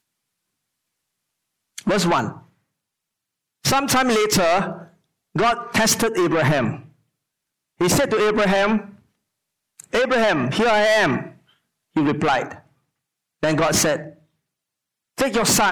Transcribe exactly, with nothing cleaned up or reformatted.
Verse one. Sometime later, God tested Abraham. He said to Abraham, Abraham, here I am. He replied. Then God said, take your son,